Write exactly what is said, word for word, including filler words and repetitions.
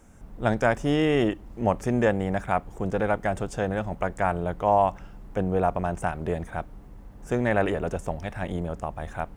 หลังจากที่หมดสิ้นเดือนนี้นะครับคุณจะได้รับการชดเชยในเรื่องของประกันแล้วก็เป็นเวลาประมาณสามเดือนครับซึ่งในรายละเอียดเราจะส่งให้ทางอีเมลต่อไปครับ